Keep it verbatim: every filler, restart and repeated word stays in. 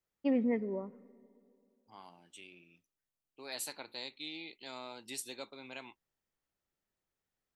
Business हुआ। हाँ जी। तो ऐसा करते हैं कि अ, जिस जगह पे मेरा